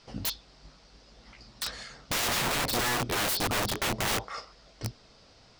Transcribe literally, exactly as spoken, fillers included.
This is going to open up